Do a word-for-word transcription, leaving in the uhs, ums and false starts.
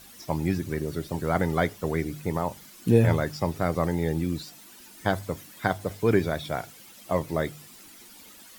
some music videos or something, because I didn't like the way they came out. Yeah. And like sometimes I didn't even use half the half the footage I shot of like